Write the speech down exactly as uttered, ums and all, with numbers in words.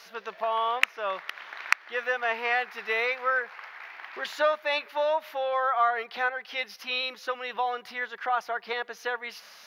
with the Palms, so give them a hand today. We're we're so thankful for our Encounter Kids team, so many volunteers across our campus every